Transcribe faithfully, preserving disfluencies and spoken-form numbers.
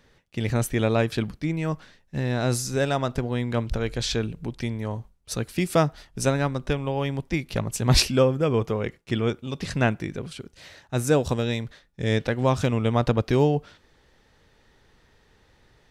כי נכנסתי ללייב של בוטיניו, אז זה למה אתם רואים גם את הרקע של בוטיניו משחק פיפה, וזה גם אתם לא רואים אותי, כי המצלמה שלי לא עובדה באותו רגע, כאילו לא תכננתי את זה פשוט. אז זהו חברים, תעקבו אחרינו למטה בתיאור,